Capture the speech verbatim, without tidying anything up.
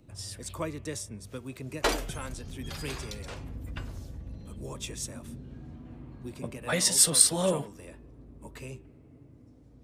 It's quite a distance, but we can get to the transit through the freight area. But watch yourself. We can get Why is it so slow? There, okay?